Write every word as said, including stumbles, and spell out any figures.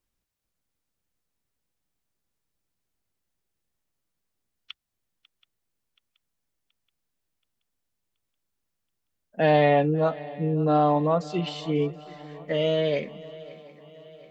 É, n- não, não assisti. É,